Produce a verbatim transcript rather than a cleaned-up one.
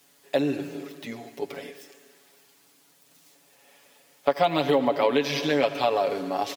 elfur, djúp og breið. Það kann að hljóma gáleysislega að tala um að allt